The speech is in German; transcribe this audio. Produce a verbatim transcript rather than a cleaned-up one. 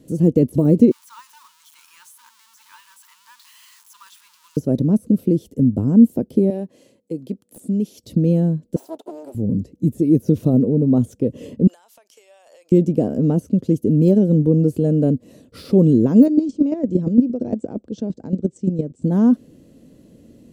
Das ist halt der zweite. Das zweite Maskenpflicht im Bahnverkehr äh, gibt es nicht mehr. Das wird ungewohnt, I C E zu fahren ohne Maske. Im Nahverkehr äh, gilt die Maskenpflicht in mehreren Bundesländern schon lange nicht mehr. Die haben die bereits abgeschafft, andere ziehen jetzt nach.